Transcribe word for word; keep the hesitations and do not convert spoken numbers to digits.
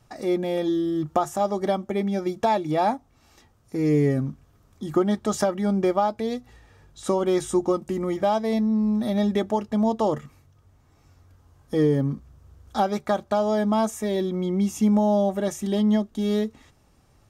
en el pasado Gran Premio de Italia, eh, y con esto se abrió un debate sobre su continuidad en, en el deporte motor. Eh, ha descartado además el mismísimo brasileño que